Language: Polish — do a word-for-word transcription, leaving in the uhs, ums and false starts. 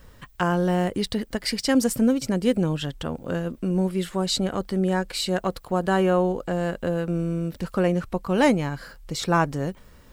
Ale jeszcze tak się chciałam zastanowić nad jedną rzeczą. Mówisz właśnie o tym, jak się odkładają w tych kolejnych pokoleniach te ślady.